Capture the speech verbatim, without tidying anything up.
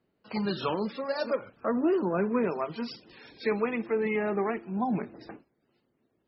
in the zone forever. I will, I will. I'm just, see, I'm waiting for the uh, the right moment.